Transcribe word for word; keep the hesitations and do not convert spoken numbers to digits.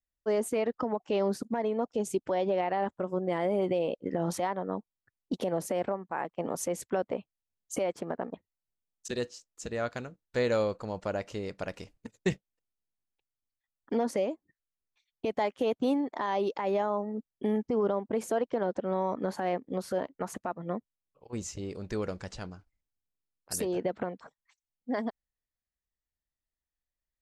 puede ser como que un submarino que sí pueda llegar a las profundidades de, de los océanos, ¿no? Y que no se rompa, que no se explote. Sería chimba también. Sería, ch- sería bacano, pero como para qué, ¿para qué? No sé, ¿qué tal que Tin hay, haya un, un tiburón prehistórico que nosotros no, no sabemos, no, se- no sepamos, ¿no? Uy, sí, un tiburón cachama, la Sí, neta. de pronto.